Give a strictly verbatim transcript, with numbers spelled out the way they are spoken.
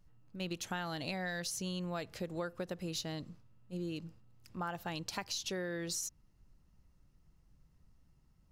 maybe trial and error, seeing what could work with a patient, maybe modifying textures.